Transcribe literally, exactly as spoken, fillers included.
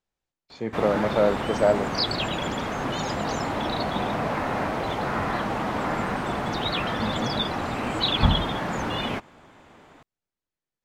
Sí, probemos a ver qué sale. Ujú.